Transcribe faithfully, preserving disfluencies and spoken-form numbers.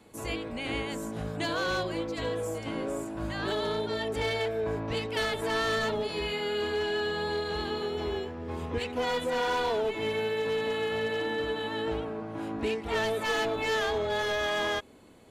Sickness, no injustice, no more death, because of you, because of you, because of your love.